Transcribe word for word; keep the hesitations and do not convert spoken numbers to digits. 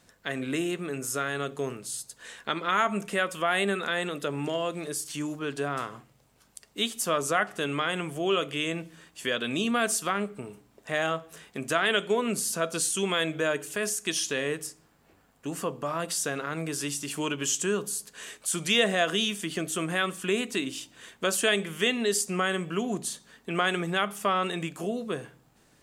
ein Leben in seiner Gunst. Am Abend kehrt Weinen ein und am Morgen ist Jubel da. Ich zwar sagte in meinem Wohlergehen, ich werde niemals wanken. Herr, in deiner Gunst hattest du meinen Berg festgestellt. Du verbargst dein Angesicht, ich wurde bestürzt. Zu dir, Herr, rief ich und zum Herrn flehte ich. Was für ein Gewinn ist in meinem Blut, in meinem Hinabfahren in die Grube.